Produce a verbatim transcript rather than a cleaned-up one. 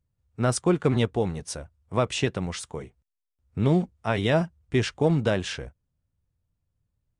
Насколько мне помнится, вообще-то мужской. Ну, а я пешком дальше.